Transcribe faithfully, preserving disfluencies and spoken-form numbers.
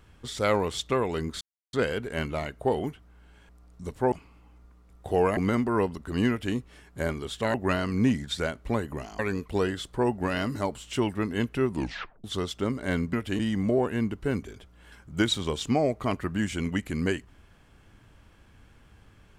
Sarah Sterling said, and I quote, "The pro core member of the community and the STAR program needs that playground. The Starting Place program helps children enter the system and be more independent. This is a small contribution we can make."